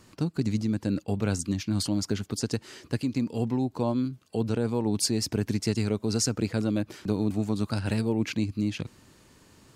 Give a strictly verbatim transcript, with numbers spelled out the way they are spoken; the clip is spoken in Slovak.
To, keď vidíme ten obraz dnešného Slovenska, že v podstate takým tým oblúkom od revolúcie spred tridsiatich rokov zasa prichádzame do v úvodzovkách revolučných dní. Však.